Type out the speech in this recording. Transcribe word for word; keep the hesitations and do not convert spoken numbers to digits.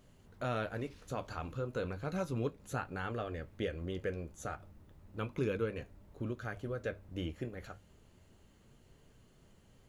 เอ่ออันนี้สอบถามเพิ่มเติมนะครับถ้าสมมุติสระน้ำเราเนี่ยเปลี่ยนมีเป็นสระน้ำเกลือด้วยเนี่ยคุณลูกค้าคิดว่าจะดีขึ้นไหมครับ